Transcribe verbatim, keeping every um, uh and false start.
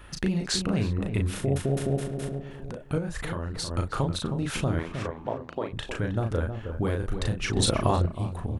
It's been explained in four four four that earth currents are constantly flowing from one point to another where the potentials are unequal.